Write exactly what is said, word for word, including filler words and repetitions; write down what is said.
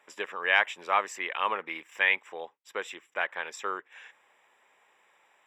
different reactions. Obviously, I'm going to be thankful, especially if that kind of sur-